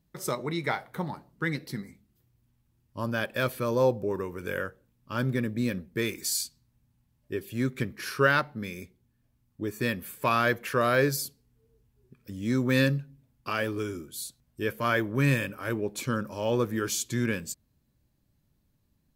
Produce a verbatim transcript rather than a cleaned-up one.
What's up? What do you got? Come on, bring it to me. On that F L L board over there, I'm going to be in base. If you can trap me within five tries, you win, I lose. If I win, I will turn all of your students